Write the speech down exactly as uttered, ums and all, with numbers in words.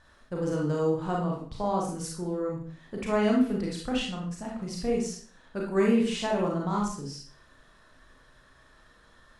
There was a low hum of applause in the schoolroom, a triumphant expression on Exactly's face, a grave shadow on the masses.